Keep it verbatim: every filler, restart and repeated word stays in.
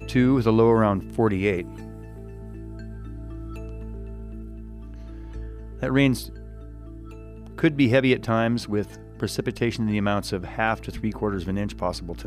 two with a low around forty-eight. That rain could be heavy at times with precipitation in the amounts of half to three quarters of an inch possible today.